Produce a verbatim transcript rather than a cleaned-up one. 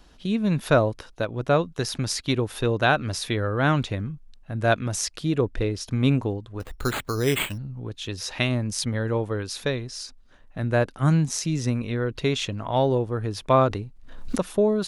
He even felt that without this mosquito-filled atmosphere around him, and that mosquito paste mingled with perspiration, which his hand smeared over his face, and that unceasing irritation all over his body, the forest